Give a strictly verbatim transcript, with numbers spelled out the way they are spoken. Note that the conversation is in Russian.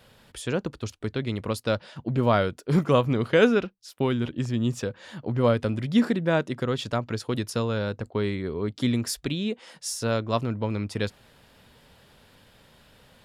по сюжету, потому что по итоге они просто убивают главную Хезер, спойлер, извините, убивают там других ребят, и, короче, там происходит целый такой киллинг-спри с главным любовным интересом.